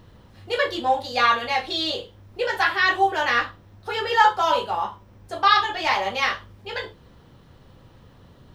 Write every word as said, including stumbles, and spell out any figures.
นี่มันกี่โมงกี่ยามแล้วเนี่ยพี่นี่มันจะห้าทุ่มแล้วนะเขายังไม่เลิกกองอีกเหรอจะบ้ากันไปใหญ่แล้วเนี่ยนี่มัน